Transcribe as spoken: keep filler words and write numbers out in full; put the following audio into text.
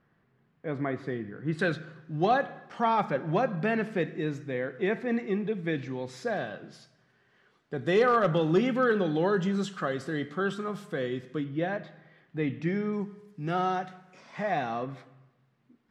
as my Savior. He says, what profit, what benefit is there if an individual says that they are a believer in the Lord Jesus Christ, they're a person of faith, but yet they do not have